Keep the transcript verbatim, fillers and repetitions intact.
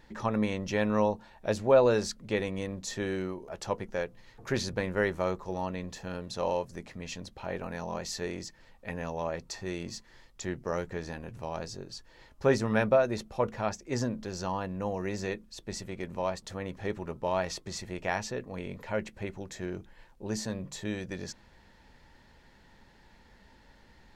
economy in general, as well as getting into a topic that Chris has been very vocal on in terms of the commissions paid on L I Cs and L I Ts to brokers and advisors. Please remember, this podcast isn't designed, nor is it specific advice to any people to buy a specific asset. We encourage people to listen to the discussion.